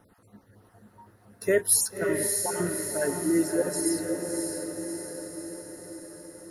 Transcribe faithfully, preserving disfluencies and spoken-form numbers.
Caps can be formed by glaciers.